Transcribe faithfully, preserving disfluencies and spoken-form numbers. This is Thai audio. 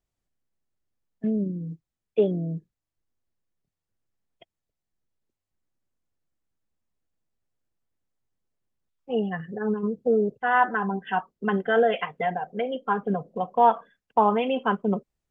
อืมจริงใช่ค่ะดังนั้นคือถ้ามาบังคับมันก็เลยอาจจะแบบไม่มีความสนุกแล้วก็พอไม่มีความสนุก